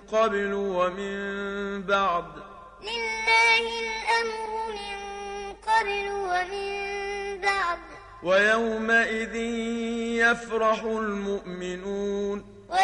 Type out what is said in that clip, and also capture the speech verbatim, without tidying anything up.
قبل ومن بعد لله الأمر من قبل ومن بعد ويومئذ يفرح المؤمنون